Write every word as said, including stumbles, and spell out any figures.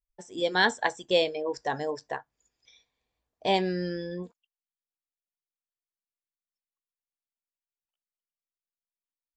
y demás, así que me gusta, me gusta. Em,